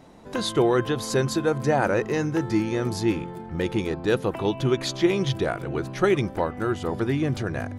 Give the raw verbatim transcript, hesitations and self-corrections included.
the storage of sensitive data in the D M Z, making it difficult to exchange data with trading partners over the internet.